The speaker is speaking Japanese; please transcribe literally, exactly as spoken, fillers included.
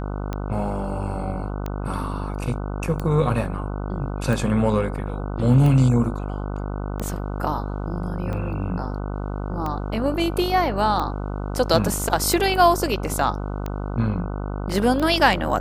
あーあー結局あれやな、うん、最初に戻るけど物によるかな。そっか、物によるんだ、うん、まあ エムビーティーアイ はちょっと私さ、うん、種類が多すぎてさ、うん、自分の以外のは